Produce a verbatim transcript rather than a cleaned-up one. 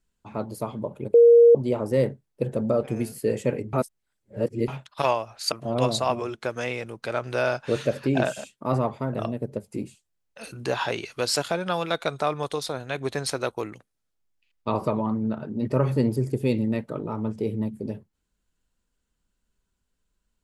حد صاحبك، لكن دي عذاب تركب بقى مم. اتوبيس شرق الدوس. اه بس الموضوع اه صعب اه والكمين والكلام ده. آه والتفتيش اصعب حاجه آه، هناك التفتيش. ده حقيقة، بس خليني اقول لك، انت اول ما توصل هناك بتنسى ده كله. اه طبعا. انت رحت نزلت فين هناك ولا عملت ايه هناك في ده؟